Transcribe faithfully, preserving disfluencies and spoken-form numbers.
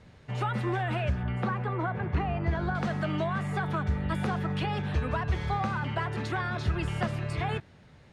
Drops from her head, it's like I'm up in pain, and I love it. The more I suffer, I suffocate. Right before I'm about to drown, she resuscitates.